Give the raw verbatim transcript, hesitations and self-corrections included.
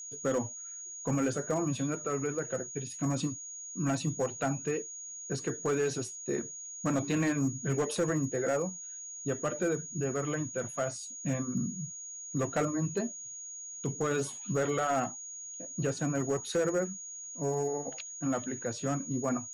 pero como les acabo de mencionar, tal vez la característica más, más importante es que puedes, este, bueno, tienen el web server integrado, y aparte de, de ver la interfaz en, localmente, tú puedes verla ya sea en el web server o en la aplicación, y bueno,